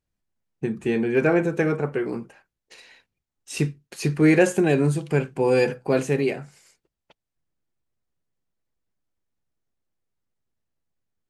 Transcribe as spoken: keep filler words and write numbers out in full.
Entiendo. Yo también te tengo otra pregunta. Si, si pudieras tener un superpoder, ¿cuál sería?